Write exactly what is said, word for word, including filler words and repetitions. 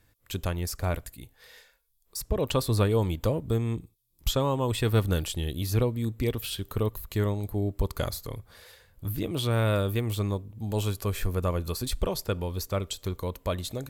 czytanie z kartki. Sporo czasu zajęło mi to, bym przełamał się wewnętrznie i zrobił pierwszy krok w kierunku podcastu. Wiem, że wiem, że no, może to się wydawać dosyć proste, bo wystarczy tylko odpalić nagrywanie.